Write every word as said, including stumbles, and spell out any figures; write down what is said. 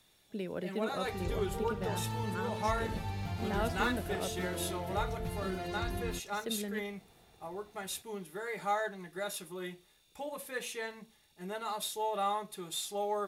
oplever det, det du oplever. Det kan være meget. Der er også nogen, der kan opleve det. So what I'm looking for is not fish on the screen. I'll work my spoons very hard and aggressively, pull the fish in, and then I'll slow down to a slower